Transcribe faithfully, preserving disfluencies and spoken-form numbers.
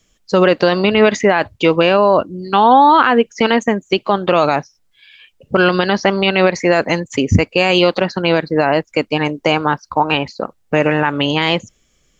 Sobre todo en mi universidad, yo veo no adicciones en sí con drogas, por lo menos en mi universidad en sí. Sé que hay otras universidades que tienen temas con eso, pero en la mía es